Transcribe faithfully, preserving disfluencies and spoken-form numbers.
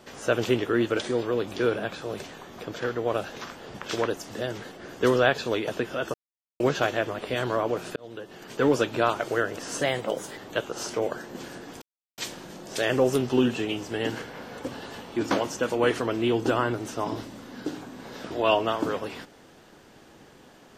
seventeen degrees, but it feels really good actually compared to what a, to what it's been. There was actually at the, at the I wish I'd had my camera. I would have filmed it. There was a guy wearing sandals at the store. Sandals and blue jeans, man. He was one step away from a Neil Diamond song. Well, not really.